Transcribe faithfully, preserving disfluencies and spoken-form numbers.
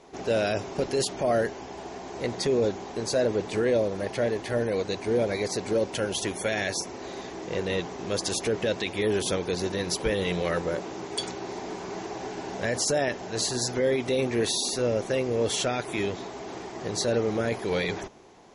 uh, put this part into a inside of a drill, and I tried to turn it with a drill, and I guess the drill turns too fast, and it must have stripped out the gears or something because it didn't spin anymore. But that's that. This is a very dangerous uh, thing that will shock you inside of a microwave.